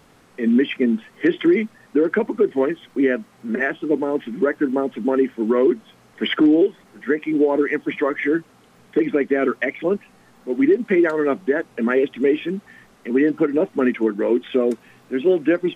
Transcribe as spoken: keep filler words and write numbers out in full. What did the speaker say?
in Michigan's history. There are a couple good points. We have massive amounts of record amounts of money for roads, for schools, for drinking water infrastructure. Things like that are excellent. But we didn't pay down enough debt, in my estimation, and we didn't put enough money toward roads. So there's a little difference